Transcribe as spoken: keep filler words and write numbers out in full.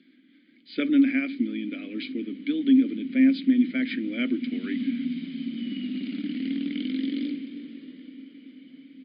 seven point five million dollars for the building of an advanced manufacturing laboratory.